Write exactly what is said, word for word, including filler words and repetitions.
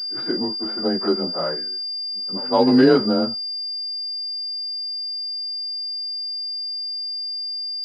se vocês vão apresentar ele? No final do mês, né?